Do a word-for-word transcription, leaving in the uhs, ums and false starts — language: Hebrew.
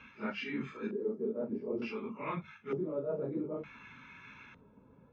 להקשיב, לדעת לשאול את השאלות האחרונות, ויודעים לדעת להגיד לפעמים